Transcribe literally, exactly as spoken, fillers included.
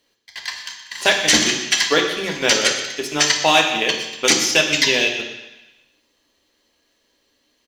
Technically, breaking a mirror is not five years, but seven years.